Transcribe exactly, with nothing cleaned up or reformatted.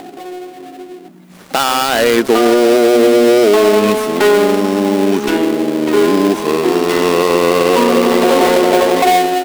待功夫如何？